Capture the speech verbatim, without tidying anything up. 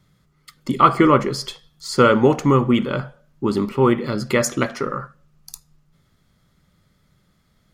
The archaeologist Sir Mortimer Wheeler was employed as guest lecturer.